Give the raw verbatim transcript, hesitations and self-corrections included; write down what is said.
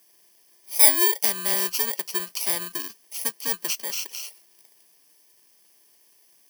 Having and managing a team can be tricky businesses.